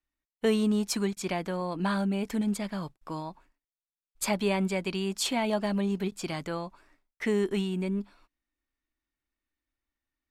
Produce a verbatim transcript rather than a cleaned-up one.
의인이 죽을지라도 마음에 두는 자가 없고 자비한 자들이 취하여감을 입을지라도 그 의인은